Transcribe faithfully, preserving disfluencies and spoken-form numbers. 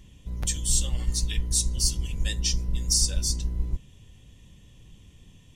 Two songs explicitly mention incest.